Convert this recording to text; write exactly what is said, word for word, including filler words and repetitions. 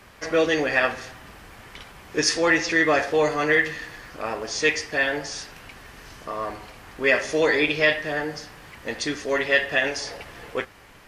building, we have this forty-three by four hundred uh, with six pens. Um, we have four eighty head pens and two forty head pens.